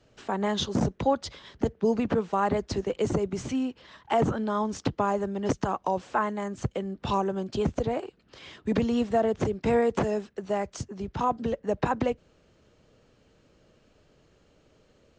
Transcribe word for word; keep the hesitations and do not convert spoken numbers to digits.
financial support that will be provided to the S A B C as announced by the Minister of Finance in Parliament yesterday. We believe that it's imperative that the public, the public